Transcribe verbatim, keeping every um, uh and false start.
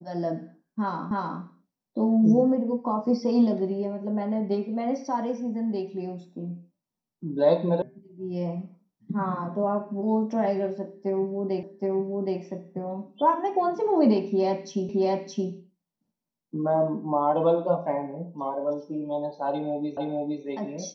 अलग। हाँ, हाँ। तो वो मेरे को काफ़ी सही लग रही है, मतलब मैंने देख मैंने सारे सीज़न देख लिए उसके। ब्लैक मिरर भी है। हाँ, तो आप वो ट्राई कर सकते हो, वो देखते हो वो देख सकते हो। तो आपने कौन-सी मूवी देखी है अच्छी की है अच्छी? मैं मार्वल का फैन हूँ। मार्वल की मैंने सारी मूवीज़ मूवीज़ देखी हैं। अच्छ